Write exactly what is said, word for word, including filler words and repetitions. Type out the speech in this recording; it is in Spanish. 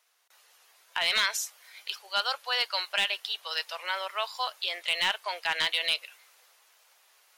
Además, el jugador puede comprar equipo de Tornado Rojo y entrenar con Canario Negro.